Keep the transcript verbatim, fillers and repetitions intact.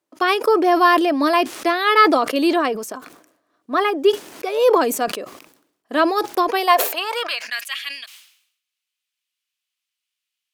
तपाईँको व्यवहारले मलाई टाढा धकेलिरहेको छ। मलाई दिक्कै भइसक्यो र म तपाईँलाई फेरि भेट्न चाहन्नँ।